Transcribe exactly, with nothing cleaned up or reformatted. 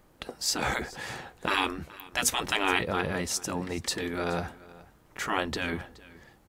So um, that's one thing I, I, I still need to uh, try and do,